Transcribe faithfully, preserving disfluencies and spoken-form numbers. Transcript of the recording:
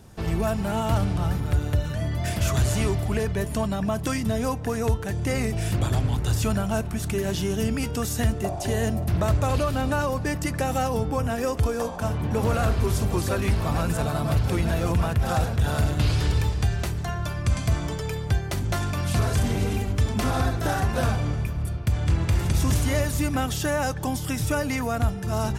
Choisi au couler béton na mato ina yo poyo kate. Ba lamentation nanga plus que à Jérémie to Saint-Étienne. Ba pardon nanga obeti kara obona yo koyoka. Lorola kosuko sali kwanzala na mato ina yo matata. Choisi matata. Souci Jésus marchait à construction liwananga.